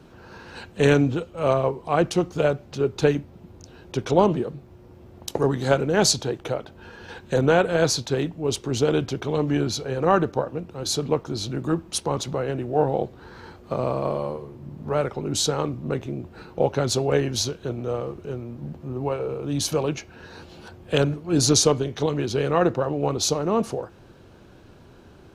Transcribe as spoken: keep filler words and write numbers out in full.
And uh, I took that uh, tape to Columbia, where we had an acetate cut. And that acetate was presented to Columbia's A and R department. I said, look, this is a new group sponsored by Andy Warhol, uh, radical new sound, making all kinds of waves in, uh, in the East Village. And is this something Columbia's A and R department want to sign on for?